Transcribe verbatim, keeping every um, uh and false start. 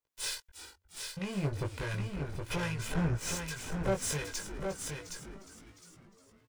Me and the pen, flying first. That's it, that's it.